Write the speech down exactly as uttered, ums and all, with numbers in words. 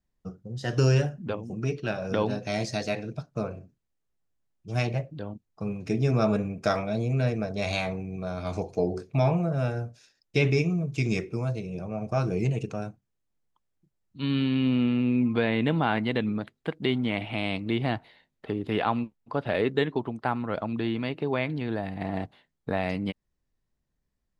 Ừ, cũng xa tươi á, mình Đúng, cũng biết là ừ, đúng, ra thẻ xa sang đến Bắc rồi, cũng hay đấy. đúng. Còn kiểu như mà mình cần ở những nơi mà nhà hàng mà họ phục vụ các món ờ, chế biến chuyên nghiệp luôn á thì ông ông có gợi ý này cho tôi không? Ừm, về nếu mà gia đình mà thích đi nhà hàng đi ha, thì thì ông có thể đến khu trung tâm rồi ông đi mấy cái quán như là là nhà